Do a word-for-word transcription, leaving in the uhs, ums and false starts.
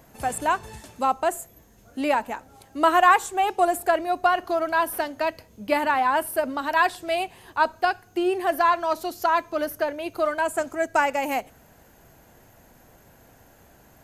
फैसला वापस लिया गया। महाराष्ट्र में पुलिसकर्मियों पर कोरोना संकट गहराया। महाराष्ट्र में अब तक तीन हजार नौ सौ साठ पुलिसकर्मी कोरोना संक्रमित पाए गए हैं।